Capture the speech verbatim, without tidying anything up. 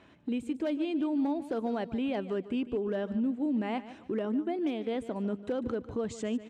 Les citoyens d'Aumont seront appelés à voter pour leur nouveau maire ou leur nouvelle mairesse en octobre prochain.